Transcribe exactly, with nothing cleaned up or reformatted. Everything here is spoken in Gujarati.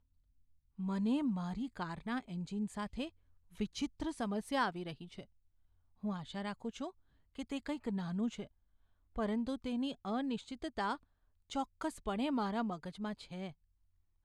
મને મારી કારના એન્જિન સાથે વિચિત્ર સમસ્યા આવી રહી છે. હું આશા રાખું છું કે તે કંઈક નાનું છે, પરંતુ તેની અનિશ્ચિતતા ચોક્કસપણે મારા મગજમાં છે.